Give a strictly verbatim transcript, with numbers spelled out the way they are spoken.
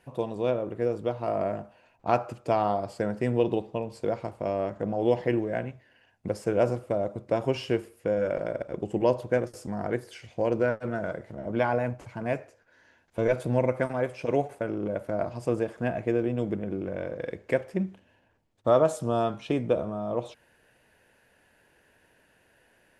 كنت وانا صغير قبل كده سباحة. قعدت بتاع سنتين برضه بتمرن سباحة، فكان موضوع حلو يعني. بس للأسف كنت هخش في بطولات وكده، بس ما عرفتش الحوار ده. أنا كان قبلها عليا امتحانات، فجت في مرة كده ما عرفتش أروح، فال- فحصل زي خناقة كده بيني وبين ال- الكابتن. فبس ما مشيت بقى ما رحتش.